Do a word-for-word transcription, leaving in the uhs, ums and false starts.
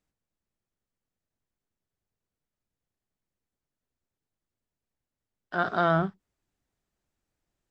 Ah, ah.